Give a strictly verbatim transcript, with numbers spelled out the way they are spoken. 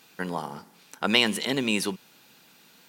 in law. A man's enemies will